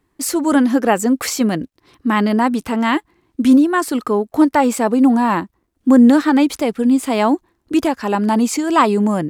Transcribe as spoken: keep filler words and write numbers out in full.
सुबुरुन होग्राजों खुसिमोन, मानोना बिथाङा बिनि मासुलखौ घन्टा हिसाबै नङा, मोन्नो हानाय फिथाइफोरनि सायाव बिथा खालामनानैसो लायोमोन।